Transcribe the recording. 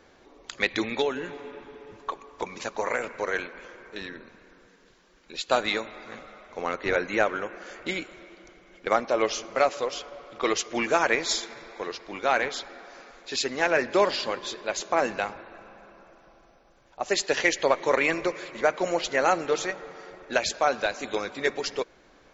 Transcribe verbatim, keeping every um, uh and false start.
mete un gol, comienza a correr por el, el, el estadio, ¿eh? como lo que lleva el diablo, y levanta los brazos y con los pulgares, con los pulgares, se señala el dorso, la espalda. Hace este gesto, va corriendo y va como señalándose la espalda, es decir, donde tiene puesto